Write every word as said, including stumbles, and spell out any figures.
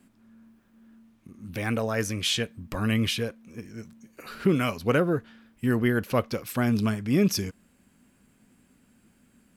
vandalizing shit, burning shit. Who knows? Whatever your weird, fucked up friends might be into.